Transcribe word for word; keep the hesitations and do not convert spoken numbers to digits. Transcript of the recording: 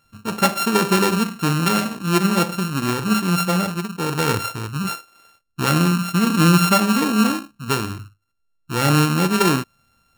O taksi otele gittiğinde yirmi otuz giriyormuş. İnsana girip orada yaşıyormuş. Yani şimdi insan değil mi? Değil. Yani ne bileyim